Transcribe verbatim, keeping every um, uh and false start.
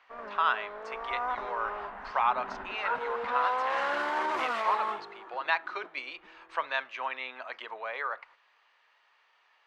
time to get your products and your content in front of these people, and that could be from them joining a giveaway or a